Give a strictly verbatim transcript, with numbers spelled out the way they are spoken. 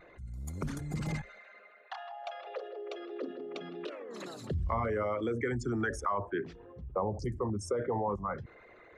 All right, y'all, let's get into the next outfit. So I'm gonna pick from the second one, like